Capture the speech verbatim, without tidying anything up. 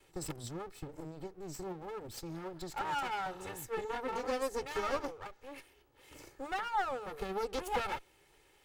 this absorption, and you get these little worms. See how it just goes ah, up? Just you never did that as a kid? No. Okay, well, it gets yeah. better.